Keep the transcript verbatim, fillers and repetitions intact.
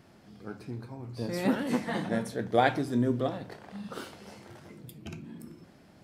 thirteen colors. That's right. That's right. Black is the new black.